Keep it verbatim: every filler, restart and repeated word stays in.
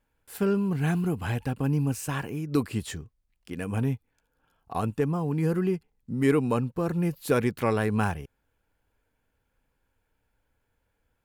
Film राम्रो भए तापनि म साह्रै दुःखी छु किनभने अन्त्यमा उनीहरूले मेरो मनपर्ने चरित्रलाई मारे।